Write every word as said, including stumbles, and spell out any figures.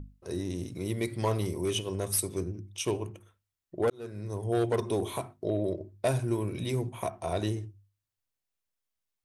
يميك ماني ويشغل نفسه بالشغل، ولا ان هو برضه حقه اهله ليهم حق عليه؟